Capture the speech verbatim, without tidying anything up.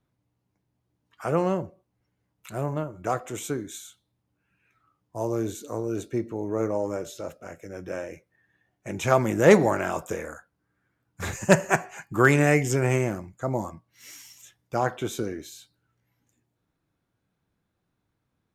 I don't know. I don't know. Doctor Seuss. All those, all those people wrote all that stuff back in the day. And tell me they weren't out there. Green eggs and ham. Come on. Doctor Seuss.